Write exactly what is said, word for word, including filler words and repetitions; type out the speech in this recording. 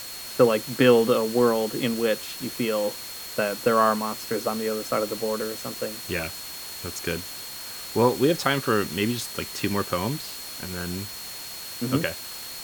to like build a world in which you feel that there are monsters on the other side of the border or something. Yeah, that's good. Well, we have time for maybe just like two more poems, and then mm-hmm. okay.